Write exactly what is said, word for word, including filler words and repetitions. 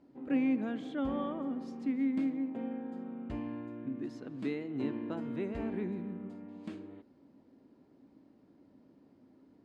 Пригожості, ты себе не поверил.